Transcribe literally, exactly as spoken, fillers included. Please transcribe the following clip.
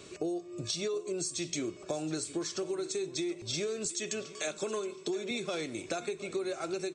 ও Jio institute. Congress প্রশ্ন করেছে যে জিও ইনস্টিটিউট এখনো তৈরি হয়নি, তাকে কি করে আগে থেকে